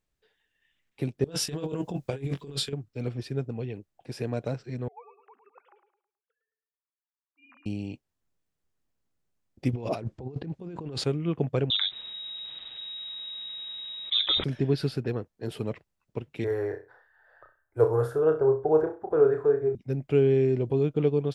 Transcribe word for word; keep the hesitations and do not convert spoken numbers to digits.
Que el tema se llama por un compadre que él conoció de la oficina de Moyan, que se llama Taz, eh, no, y tipo, al poco tiempo de conocerlo, el compadre, el tipo hizo ese tema en su honor, porque lo conoció durante muy poco tiempo, pero dijo de que dentro de lo poco que lo conoció,